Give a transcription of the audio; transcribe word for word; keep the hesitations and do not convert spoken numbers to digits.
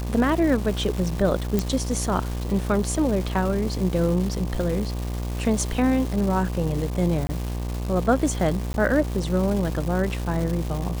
The matter of which it was built was just as soft, and formed similar towers and domes and pillars, transparent and rocking in the thin air, while above his head our earth was rolling like a large fiery ball.